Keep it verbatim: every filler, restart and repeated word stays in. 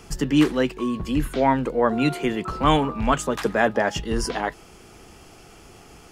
to be like a deformed or mutated clone, much like the Bad Batch is act